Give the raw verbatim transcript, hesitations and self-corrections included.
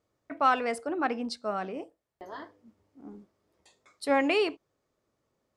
పాలు వేసుకొని మరిగించుకోవాలి. చూడండి